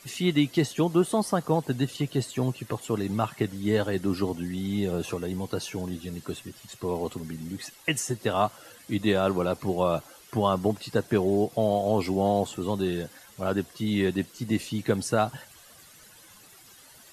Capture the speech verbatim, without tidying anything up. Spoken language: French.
Défi des questions, deux cent cinquante défis et questions qui portent sur les marques d'hier et d'aujourd'hui, euh, sur l'alimentation, l'hygiène, les cosmétiques, sport, automobile, luxe, et cetera. Idéal, voilà, pour euh, pour un bon petit apéro en, en jouant, en se faisant des voilà des petits des petits défis comme ça.